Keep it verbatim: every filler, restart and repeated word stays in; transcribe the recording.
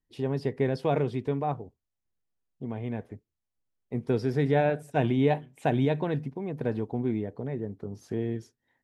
Ella me decía que era su arrocito en bajo, imagínate. Entonces ella salía, salía con el tipo mientras yo convivía con ella. Entonces,